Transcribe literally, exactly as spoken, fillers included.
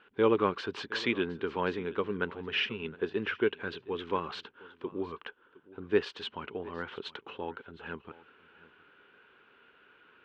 The oligarchs had succeeded in devising a governmental machine as intricate as it was vast that worked, and this despite all our efforts to clog and hamper.